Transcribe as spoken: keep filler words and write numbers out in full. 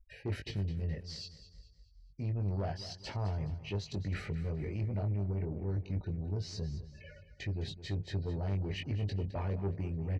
fifteen minutes, even less time just to be familiar. Even on your way to work, you can listen to this, to, to the language, even to the Bible being read